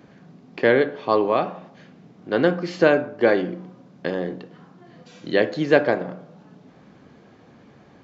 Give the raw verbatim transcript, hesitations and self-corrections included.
Carrot Halwa Nanakusa Gayu and Yakizakana